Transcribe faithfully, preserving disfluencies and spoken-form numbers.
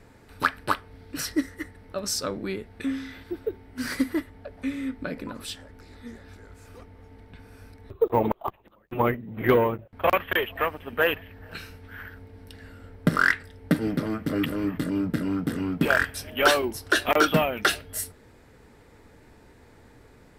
That was so weird. Making up shit. Oh my, oh my god. Codfish, drop it to the bait. Yeah, yo, ozone.